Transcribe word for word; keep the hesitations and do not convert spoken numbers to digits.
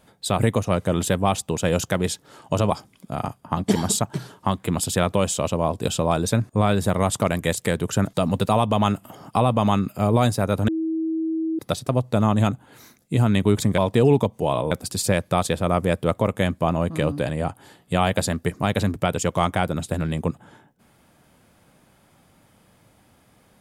saa rikosoikeudelliseen vastuuseen, jos kävisi Osava ää, hankkimassa, hankkimassa siellä toisessa osavaltiossa laillisen, laillisen raskauden keskeytyksen. Mutta Alabaman, Alabaman ää, lainsäätäjät on tässä tavoitteena on ihan, ihan niin kuin yksinkertaisesti ulkopuolella. Tietysti se, että asia saadaan vietyä korkeimpaan oikeuteen mm. ja, ja aikaisempi, aikaisempi päätös, joka on käytännössä tehnyt niin kuin